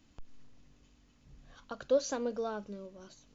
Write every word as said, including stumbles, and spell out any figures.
а кто самый главный у вас